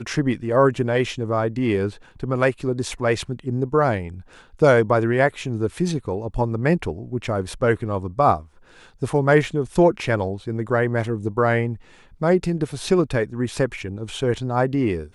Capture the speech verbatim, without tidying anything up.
attribute the origination of ideas to molecular displacement in the brain, though by the reaction of the physical upon the mental, which I have spoken of above, the formation of thought channels in the grey matter of the brain may tend to facilitate the reception of certain ideas.